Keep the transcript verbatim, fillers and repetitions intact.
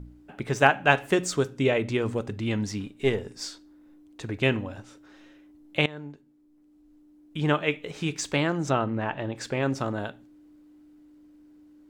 because that, that fits with the idea of what the D M Z is to begin with. And, you know, it, he expands on that and expands on that